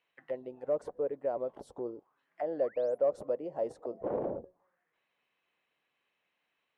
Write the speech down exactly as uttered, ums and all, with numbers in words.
attending Roxbury Grammar School and later Roxbury High School.